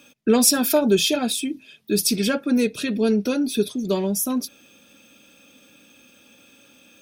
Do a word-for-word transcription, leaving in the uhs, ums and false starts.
L'ancien phare de Shirasu, de style japonais pré-Brunton, se trouve dans l'enceinte.